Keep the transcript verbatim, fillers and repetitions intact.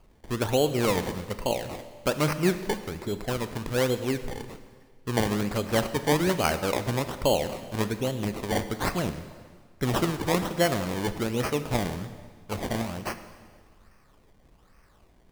There's a hole in the road that is the call, but must move quickly to a point of comparative repose, remaining until just before the arrival of the next call, and will begin the electric swing, finishing coincidentally with the initial tone, the horns.